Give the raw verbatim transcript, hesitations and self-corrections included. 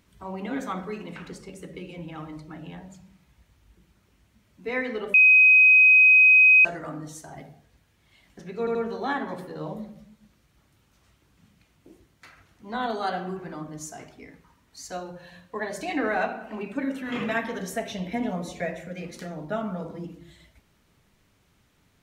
Oh, we notice I'm breathing if she just takes a big inhale into my hands. Very little flutter on this side. As we go to the lateral fill, not a lot of movement on this side here. So we're going to stand her up and we put her through macula dissection pendulum stretch for the external abdominal oblique.